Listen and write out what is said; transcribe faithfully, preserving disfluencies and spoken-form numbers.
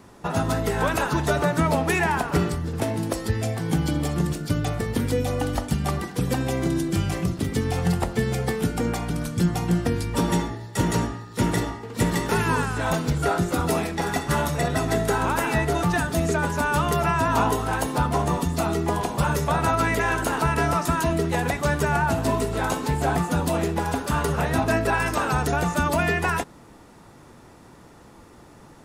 Bueno, escucha de nuevo, mira. Escucha mi salsa buena, abre la ventana. Ay, escucha mi salsa ahora. Ahora estamos gozando, más para bailar, para gozar, qué rico está. Escucha mi salsa buena, ahí donde traemos la salsa buena.